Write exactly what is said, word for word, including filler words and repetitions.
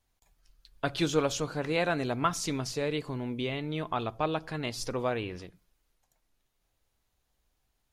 Ha chiuso la sua carriera nella massima serie con un biennio alla Pallacanestro Varese.